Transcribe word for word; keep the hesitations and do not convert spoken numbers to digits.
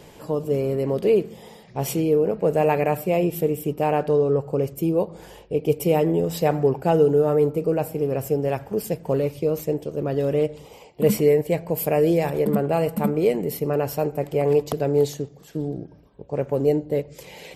de, de Motril. Así, bueno, pues dar las gracias y felicitar a todos los colectivos eh, que este año se han volcado nuevamente con la celebración de las cruces, colegios, centros de mayores, residencias, cofradías y hermandades también de Semana Santa que han hecho también su, su correspondiente